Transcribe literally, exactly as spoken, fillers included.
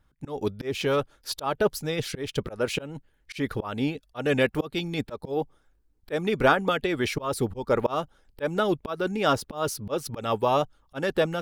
નો ઉદ્દેશ્ય સ્ટાર્ટઅપ્સને શ્રેષ્ઠ પ્રદર્શન, શીખવાની અને નેટવર્કિંગની તકો, તેમની બ્રાન્ડ માટે વિશ્વાસ ઊભો કરવા, તેમના ઉત્પાદનની આસપાસ બઝ બનાવવા અને તેમના